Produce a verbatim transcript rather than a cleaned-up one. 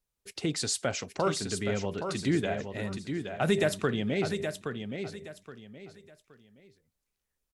takes a special person to be able to, to do that and to do that. I think that's pretty amazing. I think that's pretty amazing. I think that's pretty amazing. I think that's pretty amazing.